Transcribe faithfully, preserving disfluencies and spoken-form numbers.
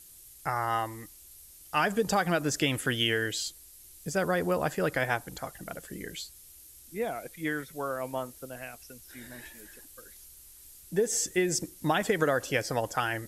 Um, I've been talking about this game for years. Is that right, Will? I feel like I have been talking about it for years. Yeah, if years were a month and a half since you mentioned it first. This is my favorite R T S of all time.